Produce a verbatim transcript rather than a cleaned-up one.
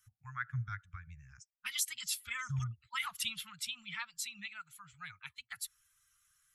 or it might come back to bite me in the ass. I just think it's fair so, to put playoff teams from a team we haven't seen make it out of the first round. I think that's